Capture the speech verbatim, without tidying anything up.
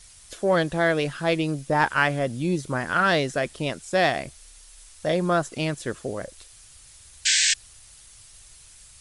for entirely hiding that I had used my eyes, I can't say. They must answer for it.